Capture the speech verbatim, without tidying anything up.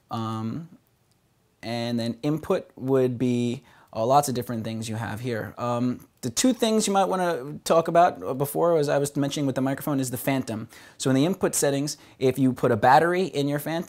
Um, and then input would be uh, lots of different things you have here. Um, the two things you might want to talk about before, as I was mentioning with the microphone, is the phantom. So in the input settings, if you put a battery in your phantom,